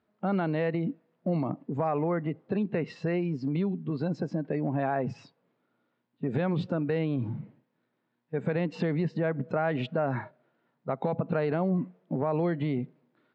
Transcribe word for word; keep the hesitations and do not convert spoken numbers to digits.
Ana Nery, uma, valor de trinta e seis mil duzentos e sessenta e um reais. Tivemos também referente serviço de arbitragem da, da Copa Trairão, o valor de